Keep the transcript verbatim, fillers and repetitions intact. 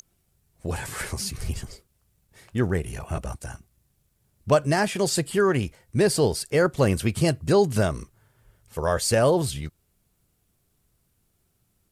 whatever else you need. Your radio, how about that? But national security, missiles, airplanes, we can't build them for ourselves. You